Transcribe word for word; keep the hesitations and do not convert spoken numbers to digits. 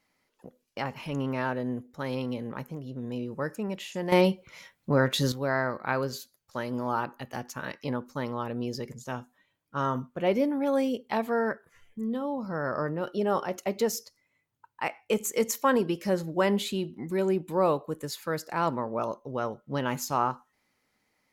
at hanging out and playing, and I think even maybe working at Chenet, which is where I was playing a lot at that time, you know, playing a lot of music and stuff. Um, but I didn't really ever know her or know, you know, I, I just, I, it's, it's funny because when she really broke with this first album, or well, well, when I saw